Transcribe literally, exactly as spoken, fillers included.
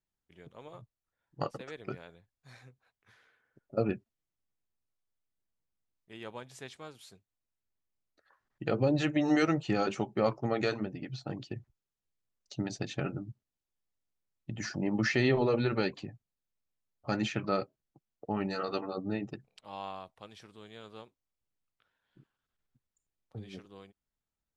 biliyorsun ama severim Mantıklı. yani. Tabii. E, yabancı seçmez misin? Yabancı bilmiyorum ki ya. Çok bir aklıma gelmedi gibi sanki. Kimi seçerdim? Bir düşüneyim. Bu şeyi olabilir belki. Punisher'da oynayan adamın adı neydi? Aa, Punisher'da oynayan adam. Punisher'da oynayan.